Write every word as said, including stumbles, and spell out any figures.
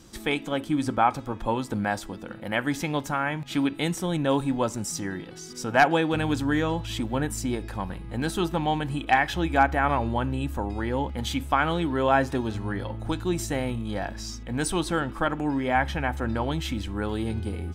faked like he was about to propose to mess with her, and every single time she would instantly know he wasn't serious, so that way when it was real she wouldn't see it coming. And this was the moment he actually got down on one knee for real, and she finally realized it was real, quickly saying yes. And this was her incredible reaction after knowing she's really engaged.